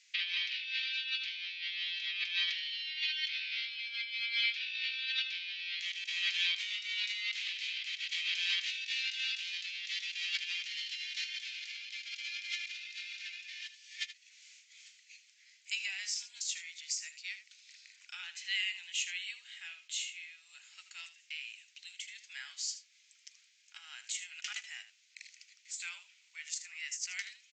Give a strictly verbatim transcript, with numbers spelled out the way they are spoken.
Hey guys, Mister A J Sec here. Uh, today I'm going to show you how to hook up a Bluetooth mouse uh, to an iPad. So, we're just going to get started.